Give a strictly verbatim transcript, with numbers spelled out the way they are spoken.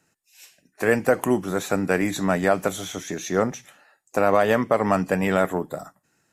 Trenta clubs de senderisme i altres associacions treballen per mantenir la ruta.